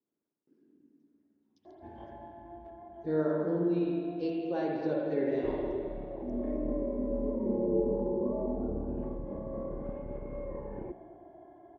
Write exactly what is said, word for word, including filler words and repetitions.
There are only eight flags up there now.